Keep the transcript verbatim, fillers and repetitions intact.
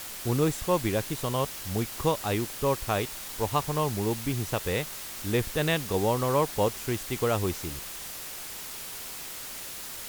ঊনৈছশ বিৰাশী চনত মুখ্য আয়ুক্তৰ ঠাইত প্ৰশাসনৰ মুৰব্বী হিচাপে লেফটেনেণ্ট গভৰ্ণৰৰ পদ সৃষ্টি কৰা হৈছিল।